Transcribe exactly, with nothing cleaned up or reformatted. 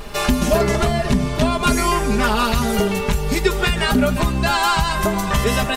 Volver como alumna y tu pena profunda.